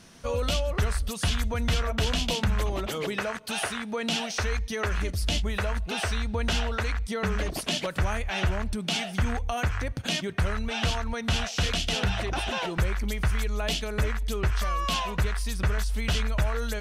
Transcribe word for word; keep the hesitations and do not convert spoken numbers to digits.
Just to see when you're boom boom roll. We love to see when you shake your hips. We love to see when you lick your lips. But why I want to give you a tip? You turn me on when you shake your tips. You make me feel like a little child who gets his breastfeeding all the